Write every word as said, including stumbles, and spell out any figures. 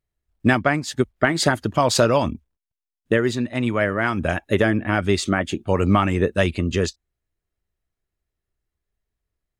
Now, banks banks have to pass that on. There isn't any way around that. They don't have this magic pot of money that they can just